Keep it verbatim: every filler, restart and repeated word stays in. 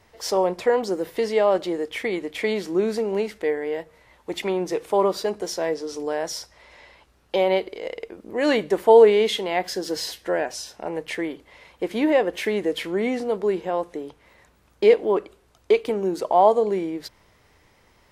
So in terms of the physiology of the tree, the tree is losing leaf area, which means it photosynthesizes less, and it, it really defoliation acts as a stress on the tree. If you have a tree that's reasonably healthy, it will it can lose all the leaves